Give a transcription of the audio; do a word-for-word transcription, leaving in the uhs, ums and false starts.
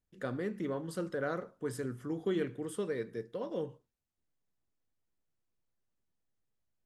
y vamos a alterar pues el flujo y el curso de, de todo.